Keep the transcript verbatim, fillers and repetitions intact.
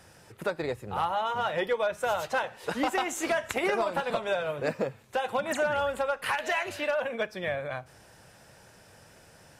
부탁드리겠습니다. 아, 애교 발사. 자, 이슬 씨가 제일 못하는 겁니다, 여러분. 네. 자, 권희슬 아나운서가 가장 싫어하는 것 중에 하나.